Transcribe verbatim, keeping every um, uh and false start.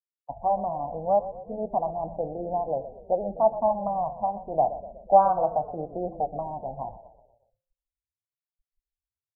เข้ามาเองว่าที่นี่พนักงานเฟรนลี่มากเลยแล้วเองชอบห้องมากห้องคือแบบกว้างและ facility ครบมากเลยค่ะ